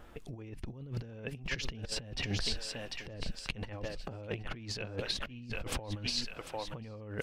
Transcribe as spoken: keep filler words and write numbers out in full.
with one of the interesting settings that can help uh, increase uh, speed performance on your